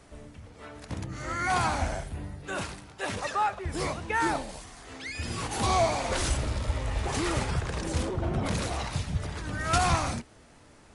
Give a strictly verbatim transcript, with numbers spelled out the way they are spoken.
Above you! Look out!